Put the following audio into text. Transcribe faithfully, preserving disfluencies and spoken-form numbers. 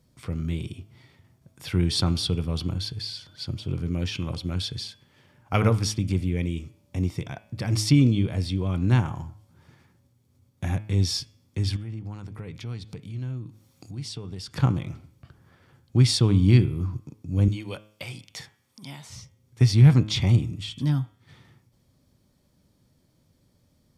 from me through some sort of osmosis, some sort of emotional osmosis. I would obviously give you any anything, and seeing you as you are now uh, is is really one of the great joys. But you know, we saw this coming. We saw you when you were eight. Yes. This, you haven't changed. No.